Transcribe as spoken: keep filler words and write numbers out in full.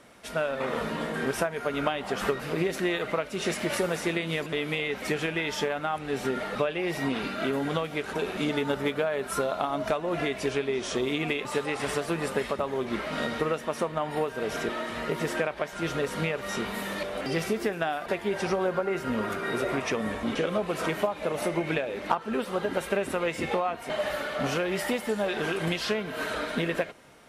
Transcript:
Вы сами понимаете, что если практически все население имеет тяжелейшие анамнезы болезней, и у многих или надвигается онкология тяжелейшая, или сердечно-сосудистой патологии в трудоспособном возрасте, эти скоропостижные смерти. Действительно, такие тяжелые болезни у заключенных. Чернобыльский фактор усугубляет. А плюс вот эта стрессовая ситуация. Уже, естественно, мишень или так